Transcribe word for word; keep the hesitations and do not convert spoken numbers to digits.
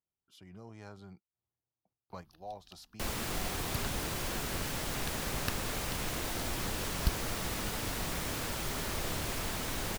So you know he hasn't like lost the speed.